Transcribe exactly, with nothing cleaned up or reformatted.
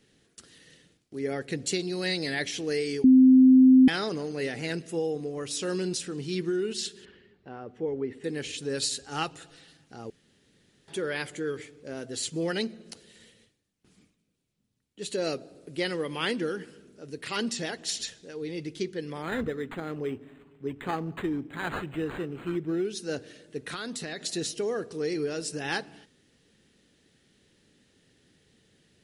We are continuing, and actually down only a handful more sermons from Hebrews uh, before we finish this up uh, after, after uh, this morning. Just a, again a reminder of the context that we need to keep in mind every time we we come to passages in Hebrews. The, the context historically was that